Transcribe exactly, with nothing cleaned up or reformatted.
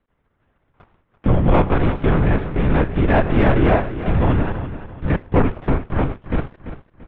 Tomó apariciones en la tira diaria Zona.